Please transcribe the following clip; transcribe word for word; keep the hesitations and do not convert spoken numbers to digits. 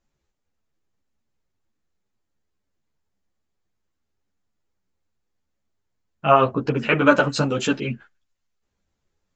اه، كنت بتحب بقى تاخد سندوتشات ايه؟